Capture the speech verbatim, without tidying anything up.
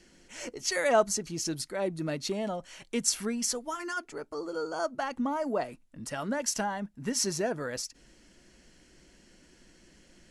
It sure helps if you subscribe to my channel. It's free, so why not drip a little love back my way? Until next time, this is Everest.